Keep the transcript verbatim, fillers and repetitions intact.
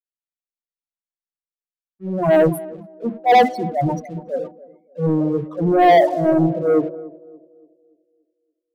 No, es, es para chica más que todo. Eh, como entre